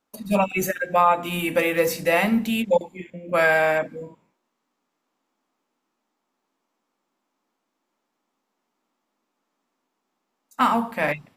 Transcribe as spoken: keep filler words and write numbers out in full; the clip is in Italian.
Sono riservati per i residenti o chiunque... Ah, ok.